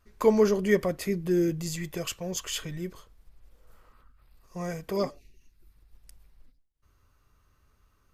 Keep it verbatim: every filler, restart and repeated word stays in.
Comme aujourd'hui, à partir de dix-huit heures, je pense que je serai libre. Ouais, toi?